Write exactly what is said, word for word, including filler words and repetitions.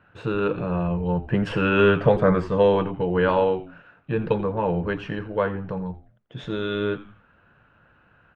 是呃，我平时通常的时候，如果我要运动的话，我会去户外运动哦。就是